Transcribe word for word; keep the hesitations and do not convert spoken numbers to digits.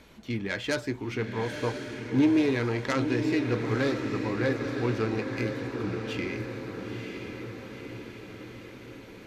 А сейчас их уже просто немерено, и каждая сеть добавляет и добавляет использование этих ключей.